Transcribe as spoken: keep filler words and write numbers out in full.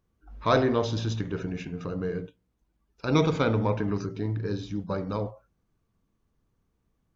Highly narcissistic definition, if I may add. I'm not a fan of Martin Luther King, as you by now